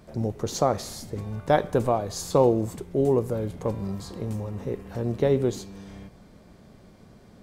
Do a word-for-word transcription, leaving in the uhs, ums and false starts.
The more precise thing, that device solved all of those problems in one hit and gave us